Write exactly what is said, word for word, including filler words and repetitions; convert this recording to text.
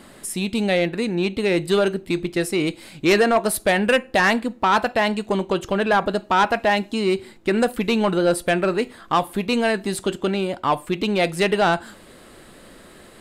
seating అయ్యేది నీట్గా edge వరకు తీపిచ్చేసి ఏదైనా ఒక స్పెండర్ ట్యాంక్ పాత ట్యాంక్ కొనుక్కొచ్చుకోండి, లేకపోతే పాత ట్యాంక్కి కింద ఫిట్టింగ్ ఉంటుంది కదా స్పెండర్ది, ఆ ఫిట్టింగ్ అనేది తీసుకొచ్చుకొని ఆ ఫిట్టింగ్ ఎగ్జాక్ట్గా